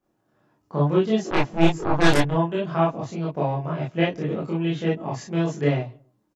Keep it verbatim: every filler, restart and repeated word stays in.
Convergence of winds over the northern half of Singapore might have led to the accumulation of smells there.